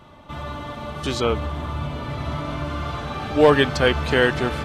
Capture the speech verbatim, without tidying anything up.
which is a Worgen type character